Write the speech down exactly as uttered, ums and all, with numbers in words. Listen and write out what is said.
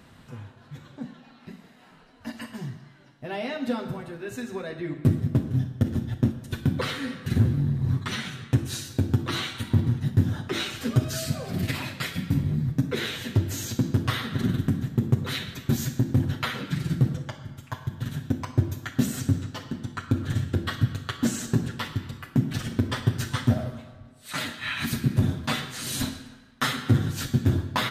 And I am John Pointer. This is what I do.